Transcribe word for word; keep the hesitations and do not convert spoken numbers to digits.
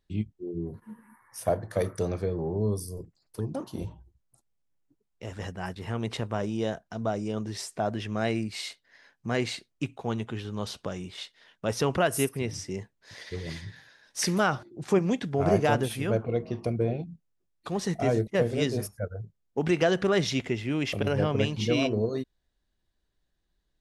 Gil, sabe, Caetano Veloso, tudo Não, aqui. é verdade, realmente a Bahia, a Bahia é um dos estados mais, mais icônicos do nosso país. Vai ser um prazer Sim, conhecer. eu amo. Simar, foi muito bom, Ah, quando obrigado, viu? estiver por aqui também. Com Ah, certeza, eu te que aviso. agradeço, cara. Obrigado pelas dicas, viu? Quando Espero vier por aqui, dê um realmente alô.